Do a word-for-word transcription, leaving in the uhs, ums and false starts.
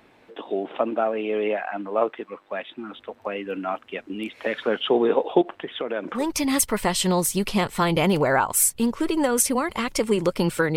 The whole Finn Valley area, and a lot of people are questioning as to why they're not getting these text alerts. So we hope to sort of improve. LinkedIn has professionals you can't find anywhere else, including those who aren't actively looking for a new